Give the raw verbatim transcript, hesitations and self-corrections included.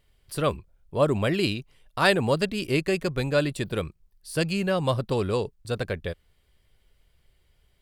త్సరం వారు మళ్ళీ ఆయన మొదటి, ఏకైక బెంగాలీ చిత్రం సగీనా మహతోలో జతకట్టారు.